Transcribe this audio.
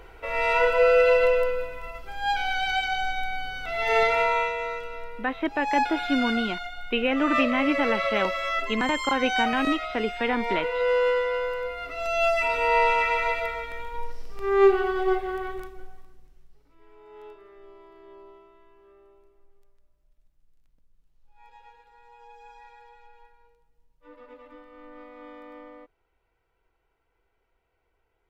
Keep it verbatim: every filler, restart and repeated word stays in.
Va ser pecat de simonia, digué l'ordinari de la Seu, i mà de codi canònic se li feren plets.